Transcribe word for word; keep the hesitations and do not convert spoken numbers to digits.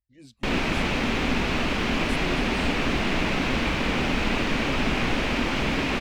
is great.